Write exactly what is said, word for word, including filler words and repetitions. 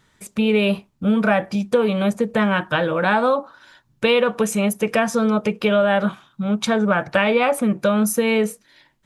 respire un ratito y no esté tan acalorado, pero pues en este caso no te quiero dar muchas batallas, entonces